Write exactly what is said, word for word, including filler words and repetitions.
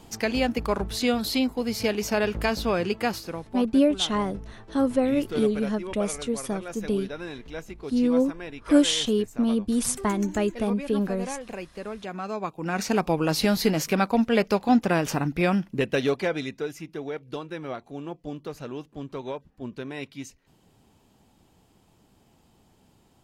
Fiscalía Anticorrupción sin judicializar el caso Eli Castro. My dear child, how very ill you have dressed yourself today. You, whose shape may be spanned by ten fingers. El reiteró el llamado a vacunarse a la población sin esquema completo contra el sarampión. Detalló que habilitó el sitio web donde me vacuno punto salud punto gov punto m x